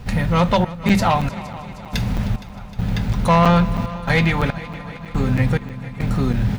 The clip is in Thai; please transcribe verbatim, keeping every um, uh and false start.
โอเคเราตกที่จะเอาก็ให้ดีเวลาคืนนี้ก็คืน